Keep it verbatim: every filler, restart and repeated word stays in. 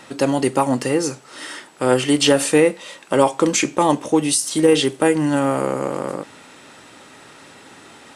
notamment des parenthèses. Euh, je l'ai déjà fait. Alors comme je suis pas un pro du stylet, j'ai pas une... Euh